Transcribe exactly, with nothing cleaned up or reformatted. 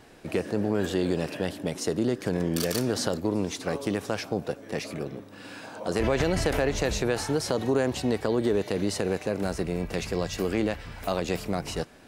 Diqqətini bu mövzuya yönətmək məqsədilə könüllülərin və Sadqurun iştirakı ilə flash-mob da təşkil olunub. Azərbaycanın səfəri çərçivəsində Sadqur həmçinin Ekologiya və Təbii Sərvətlər Nazirliyinin təşkilatçılığı ilə ağac əkmə aksiyası